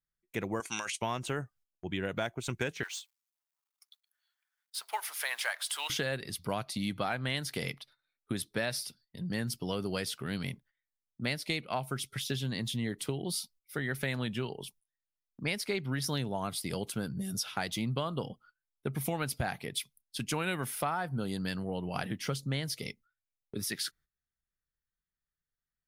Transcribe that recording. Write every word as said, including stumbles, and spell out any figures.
get a word from our sponsor. We'll be right back with some pictures. Support for Fantrax Toolshed is brought to you by Manscaped, who is best in men's below-the-waist grooming. Manscaped offers precision-engineered tools for your family jewels. Manscaped recently launched the Ultimate Men's Hygiene Bundle, the Performance Package. So join over five million men worldwide who trust Manscaped with this exclusive